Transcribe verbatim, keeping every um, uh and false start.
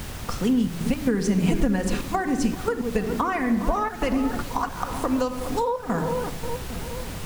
Clingy fingers and hit them as hard as he could with an iron bar that he caught up from the floor.